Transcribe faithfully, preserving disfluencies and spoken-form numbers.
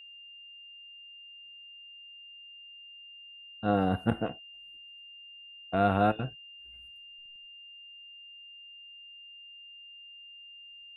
Ah, aham.